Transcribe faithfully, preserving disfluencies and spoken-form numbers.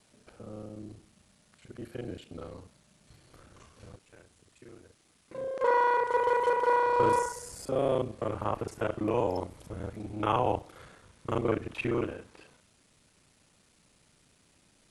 Um, should be finished now. I'll chance to tune it. It's uh, about half a step low. I think now I'm going to tune it.